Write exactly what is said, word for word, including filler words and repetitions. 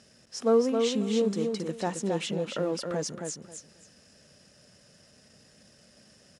Slowly, Slowly she yielded to the fascination of Earl's presence. presence.